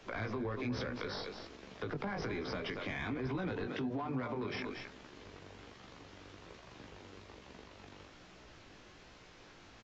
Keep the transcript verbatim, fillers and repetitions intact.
has a working surface. The capacity of such a cam is limited to one revolution.